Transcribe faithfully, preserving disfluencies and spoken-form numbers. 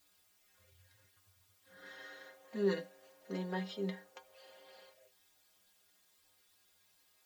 Mm, me imagino.